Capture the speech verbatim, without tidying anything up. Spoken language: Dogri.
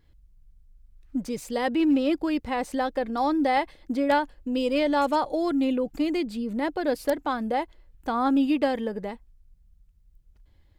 जिसलै बी में कोई फैसला करना होंदा ऐ जेह्ड़ा मेरे अलावा होरनें लोकें दे जीवनै पर असर पांदा ऐ तां मिगी डर लगदा ऐ।